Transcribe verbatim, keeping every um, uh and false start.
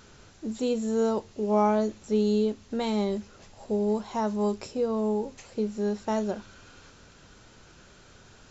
These were the men who have killed his father.